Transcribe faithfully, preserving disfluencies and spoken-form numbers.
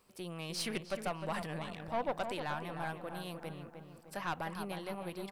จริงในชีวิตประจำวันอะไรเงี้ยเพราะปกติแล้วเนี่ยมารังโกนี่เองเป็นสถาบันที่เน้นเรื่อง ready